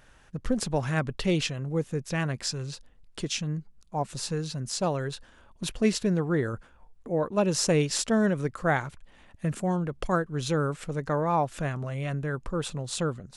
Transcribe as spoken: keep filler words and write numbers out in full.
The principal habitation, with its annexes, kitchen, offices, and cellars, was placed in the rear, or let us say stern of the craft, and formed a part reserved for the Garral family and their personal servants.